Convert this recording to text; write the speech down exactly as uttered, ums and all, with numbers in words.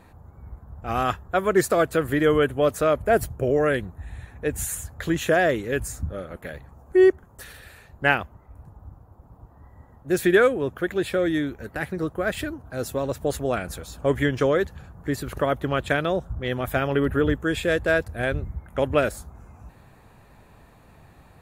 Ah, everybody starts a video with what's up. That's boring. It's cliche. It's uh, okay. Beep. Now, this video will quickly show you a technical question as well as possible answers. Hope you enjoyed. Please subscribe to my channel. Me and my family would really appreciate that, and God bless.